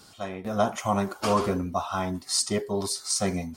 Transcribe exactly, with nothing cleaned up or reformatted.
played electronic organ behind Staples singing.